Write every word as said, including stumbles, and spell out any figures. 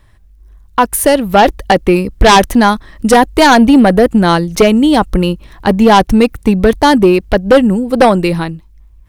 ਅਕਸਰ ਵਰਤ ਅਤੇ ਪ੍ਰਾਰਥਨਾ ਜਾਂ ਧਿਆਨ ਦੀ ਮਦਦ ਨਾਲ ਜੈਨੀ ਆਪਣੇ ਅਧਿਆਤਮਿਕ ਤੀਬਰਤਾ ਦੇ ਪੱਧਰ ਨੂੰ ਵਧਾਉਂਦੇ ਹਨ।